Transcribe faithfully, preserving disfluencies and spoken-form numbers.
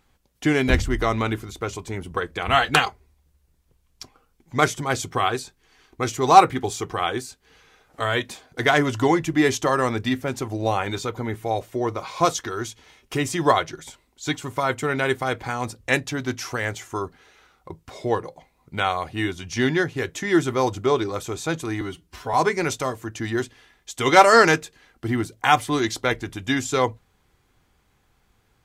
Tune in next week on Monday for the special teams breakdown. All right, now, much to my surprise, much to a lot of people's surprise, all right, a guy who is going to be a starter on the defensive line this upcoming fall for the Huskers, Casey Rogers, six foot five, two hundred ninety-five pounds, entered the transfer portal. Now, he was a junior. He had two years of eligibility left, so essentially he was probably going to start for two years. Still got to earn it, but he was absolutely expected to do so.